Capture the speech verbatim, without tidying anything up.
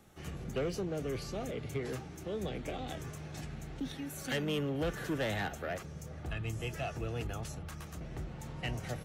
There's another side here. Oh my god. Houston. I mean, look who they have, right? I mean, they've got Willie Nelson and